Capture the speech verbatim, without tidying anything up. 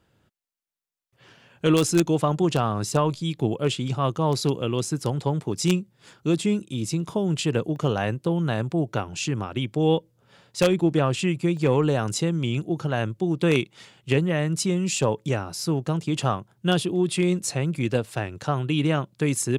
俄罗斯国防部长肖伊古二十一号告诉俄罗斯总统普京，俄军已经控制了乌克兰东南部港市马利波。肖伊古表示，约有两千名乌克兰部队仍然坚守亚速钢铁厂，那是乌军残余的反抗力量。对此，